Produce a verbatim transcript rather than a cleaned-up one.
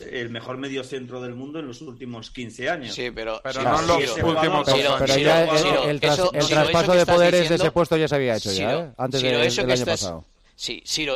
el mejor mediocentro del mundo en los últimos quince años. Sí, pero, pero sí, no en los sí, últimos dos años. Pero ya el, el, el, tras, el traspaso de poderes diciendo, de ese puesto ya se había hecho Ciro, ya, ¿eh? Antes Ciro, de, del año estás, pasado. Sí, Ciro,